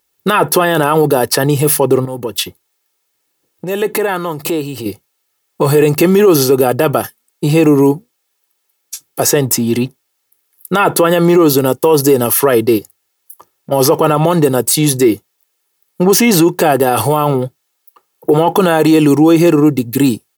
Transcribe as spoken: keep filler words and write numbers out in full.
na-atụ anya na anwụ ga-acha n'ihe fọdụrụ n'ụbọchị. N'elekere anọ nke ehihie, ohere nke mmiri ozuzo ga-adaba ihe ruru pasentị iri. Na-atụ anya mmiri ozuzo na Tọzdee na Fraịde, ma ọzọkwa na Mọnde na Tuzdee. Ngwụsị izu ụka a ga-ahụ anwụ, okpomọkụ na-arị elu ruo ihe ruru digrii